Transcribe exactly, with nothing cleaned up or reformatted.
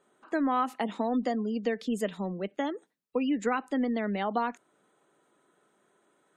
drop them off at home, then leave their keys at home with them, or you drop them in their mailbox